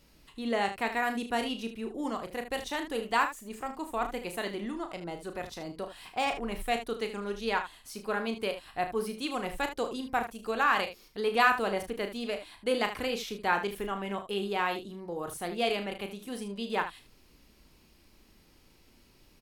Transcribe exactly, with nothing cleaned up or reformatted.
Il C A C quaranta di Parigi più uno virgola tre per cento e il DAX di Francoforte che sale dell'uno virgola cinque per cento. È un effetto tecnologia sicuramente eh, positivo, un effetto in particolare legato alle aspettative della crescita del fenomeno A I in borsa. Ieri a mercati chiusi Nvidia